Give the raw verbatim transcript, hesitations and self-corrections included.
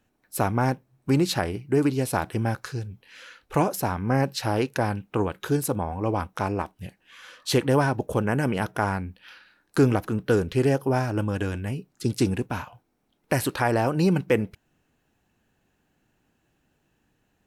สามารถวินิจฉัยด้วยวิทยาศาสตร์ได้มากขึ้นเพราะสามารถใช้การตรวจคลื่นสมองระหว่างการหลับเนี่ยเช็คได้ว่าบุคคลนั้นมีอาการกึ่งหลับกึ่งตื่นที่เรียกว่าละเมอเดินนี้จริงๆหรือเปล่าแต่สุดท้ายแล้วนี่มันเป็น